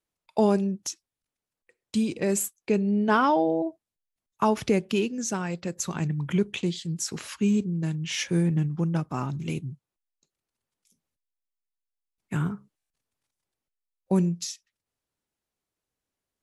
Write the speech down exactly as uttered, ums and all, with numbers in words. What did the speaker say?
und die ist genau auf der Gegenseite zu einem glücklichen, zufriedenen, schönen, wunderbaren Leben. Ja. Und